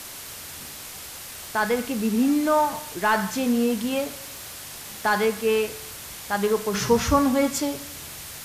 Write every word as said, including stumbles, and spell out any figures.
তাদেরকে বিভিন্ন রাজ্যে নিয়ে গিয়ে তাদেরকে তাদের উপর শোষণ হয়েছে,